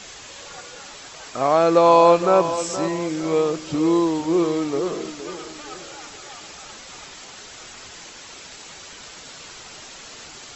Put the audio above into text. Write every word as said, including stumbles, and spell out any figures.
على نفسي وأتوب إليك